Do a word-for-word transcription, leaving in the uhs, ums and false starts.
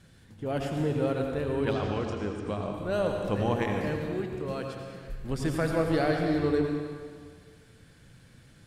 que eu acho o melhor até hoje. Pelo amor de Deus, qual? Não, tô é, morrendo. É muito ótimo. Você faz uma viagem, eu não lembro...